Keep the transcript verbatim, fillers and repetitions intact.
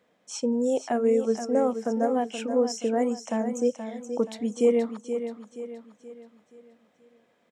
abakinnyi, abayobozi n'abafana bacu bose baritanze ngo tubigereho.